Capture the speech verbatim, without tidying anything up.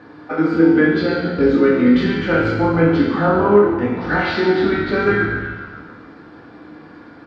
This invention is when you two transform into car mode and crash into each other.